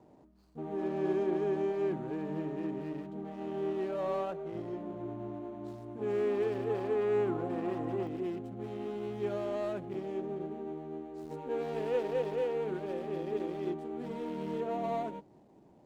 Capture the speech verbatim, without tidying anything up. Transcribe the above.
Spirit, we are